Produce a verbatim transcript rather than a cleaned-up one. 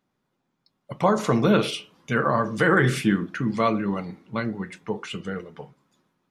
Apart from this, there are very few Tuvaluan language books available.